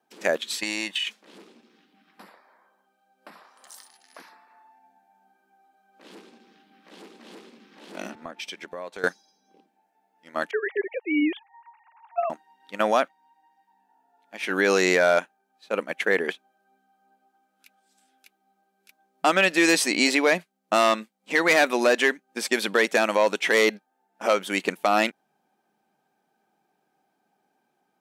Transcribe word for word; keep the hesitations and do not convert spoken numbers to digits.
Attach siege. And march to Gibraltar. You march over here to get these. Oh, you know what? I should really uh, set up my traders. I'm going to do this the easy way. Um, here we have the ledger. This gives a breakdown of all the trade hubs we can find.